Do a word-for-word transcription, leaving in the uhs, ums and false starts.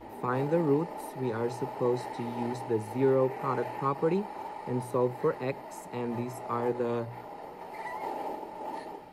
Find the roots. We are supposed to use the zero product property and solve for x, and these are the